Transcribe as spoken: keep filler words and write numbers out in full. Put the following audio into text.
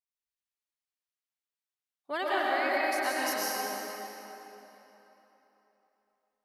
One of our very first episodes